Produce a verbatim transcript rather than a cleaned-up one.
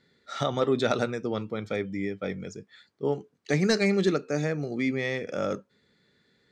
अमर उजाला ने तो one point five दी है फाइव में से। तो कहीं न कहीं मुझे लगता है मूवी में अ